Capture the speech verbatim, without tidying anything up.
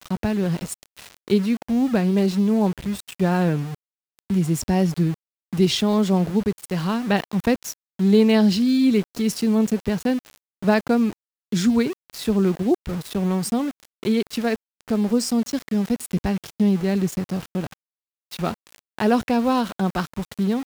pas le reste. Et du coup, bah, imaginons en plus tu as euh, des espaces de, d'échange en groupe, et cetera. Bah, en fait, l'énergie, les questionnements de cette personne va comme jouer sur le groupe, sur l'ensemble, et tu vas comme ressentir que en fait, c'était pas le client idéal de cette offre-là. Tu vois ? Alors qu'avoir un parcours client,